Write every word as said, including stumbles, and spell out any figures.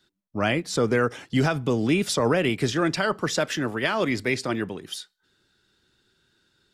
right? So there, you have beliefs already, because your entire perception of reality is based on your beliefs.